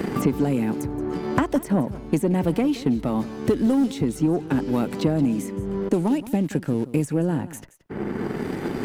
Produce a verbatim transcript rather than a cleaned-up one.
layout. At the top is a navigation bar that launches your at-work journeys. The right ventricle is relaxed.